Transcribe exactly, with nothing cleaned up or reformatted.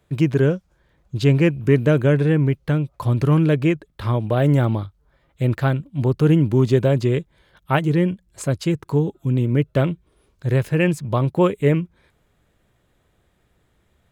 ᱜᱤᱫᱽᱨᱟᱹ ᱡᱮᱜᱮᱫ ᱵᱤᱨᱫᱟᱹᱜᱟᱲ ᱨᱮ ᱢᱤᱫᱴᱟᱝ ᱠᱷᱚᱸᱫᱨᱚᱱ ᱞᱟᱹᱜᱤᱫ ᱴᱷᱟᱶ ᱵᱟᱭ ᱧᱟᱢᱟ ᱮᱱᱠᱷᱟᱱ ᱵᱚᱛᱚᱨᱤᱧ ᱵᱩᱡᱷ ᱮᱫᱟ ᱡᱮ ᱟᱡᱨᱮᱱ ᱥᱟᱪᱮᱫ ᱠᱚ ᱩᱱᱤ ᱢᱤᱫᱴᱟᱝ ᱨᱮᱯᱷᱟᱨᱮᱱᱥ ᱵᱟᱝᱠᱚ ᱮᱢ